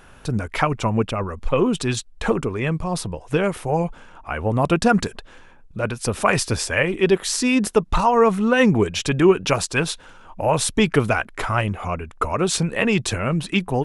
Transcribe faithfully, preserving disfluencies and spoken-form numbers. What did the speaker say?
and the couch on which I reposed is totally impossible. Therefore, I will not attempt it. Let it suffice to say, it exceeds the power of language to do it justice, or speak of that kind-hearted goddess in any terms equal